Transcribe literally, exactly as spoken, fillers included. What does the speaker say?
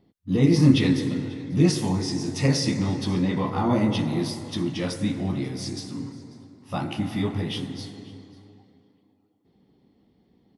Ladies and gentlemen, this voice is a test signal to enable our engineers to adjust the audio system. Thank you for your patience.